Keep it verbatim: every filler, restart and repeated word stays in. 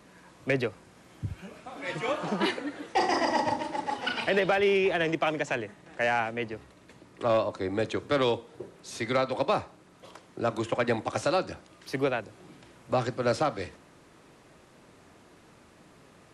Medyo. Medyo? Hindi, bali, ano, hindi pa kami kasal eh. Kaya medyo. Ah, okay, medyo. Pero, sigurado ka ba na gusto ka niyang pakasalan? Sigurado. Bakit mo nasabi?